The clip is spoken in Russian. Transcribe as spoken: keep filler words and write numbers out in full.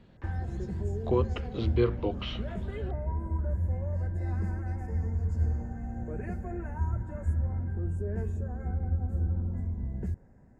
Код Sberbox.